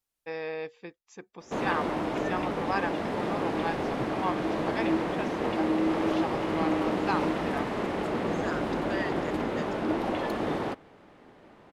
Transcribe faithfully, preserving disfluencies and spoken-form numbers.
se, effe- se possiamo, possiamo trovare anche con loro un mezzo per muoverci, magari non c'è soltanto che riusciamo a trovare una zattera. Esatto, beh,